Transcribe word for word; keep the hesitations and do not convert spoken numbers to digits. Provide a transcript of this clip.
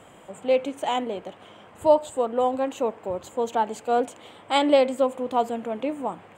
of latex and leather. Fox for long and short coats for stylish girls and ladies of two thousand twenty-one.